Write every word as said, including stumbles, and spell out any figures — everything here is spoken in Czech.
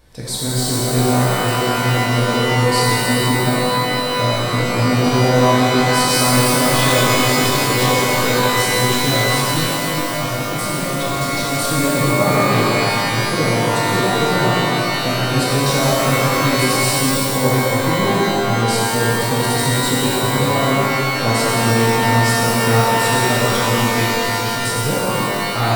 Tak jsme si